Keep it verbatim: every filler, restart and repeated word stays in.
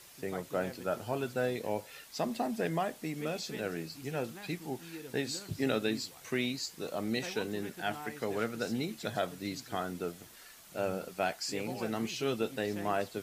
thing of going to that holiday, or sometimes they might be mercenaries. You know, people, there's, you know, these priests that are mission in Africa or whatever that need to have these kind of uh, vaccines, and I'm sure that they might have